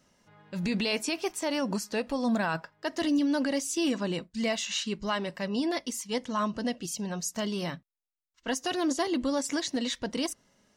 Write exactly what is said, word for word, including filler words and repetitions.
В библиотеке царил густой полумрак, который немного рассеивали пляшущие пламя камина и свет лампы на письменном столе. В просторном зале было слышно лишь потреск